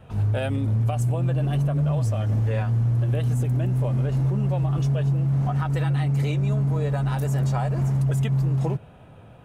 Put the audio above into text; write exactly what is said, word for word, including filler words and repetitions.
Ähm, was wollen wir denn eigentlich damit aussagen? Ja. In welches Segment wollen wir? Welchen Kunden wollen wir ansprechen? Und habt ihr dann ein Gremium, wo ihr dann alles entscheidet? Es gibt ein Produkt.